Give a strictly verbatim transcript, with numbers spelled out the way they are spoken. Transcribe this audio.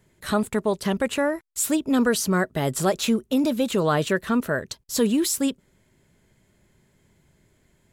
Comfortable temperature? Sleep Number Smart Beds let you individualize your comfort, so you sleep